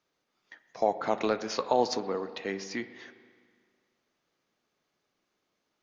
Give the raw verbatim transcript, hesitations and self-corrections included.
Pork cutlet is also very tasty.